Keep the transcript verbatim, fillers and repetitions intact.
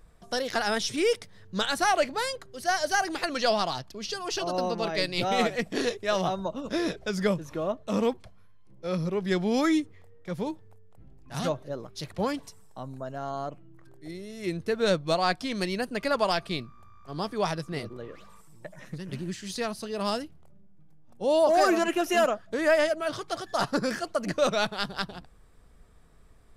طريق امشي فيك مع سارق بنك وسارق محل مجوهرات والشرطه تنتظرك هني. يلا ليتس جو ليتس جو اهرب اهرب يا ابوي. كفو جو يلا تشيك بوينت. اما نار. اي انتبه براكين، مدينتنا كلها براكين ما في واحد اثنين. زين دقيقه وش السياره الصغيره هذه؟ اوه اوه نركب سياره. اي اي الخطه الخطه خطه تقول